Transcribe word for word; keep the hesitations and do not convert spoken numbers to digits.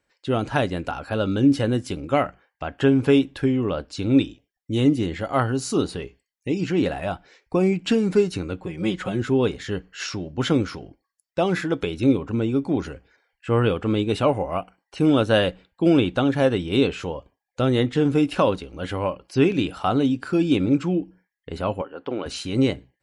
就让太监打开了门前的井盖，把珍妃推入了井里，年仅是二十四岁。一直以来啊，关于珍妃井的鬼魅传说也是数不胜数。当时的北京有这么一个故事，说是有这么一个小伙听了在宫里当差的爷爷说，当年珍妃跳井的时候嘴里含了一颗夜明珠，这小伙就动了邪念，